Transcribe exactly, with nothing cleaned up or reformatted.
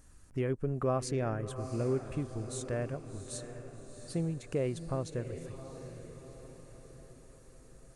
The open, glassy eyes with lowered pupils stared upwards, seeming to gaze past everything.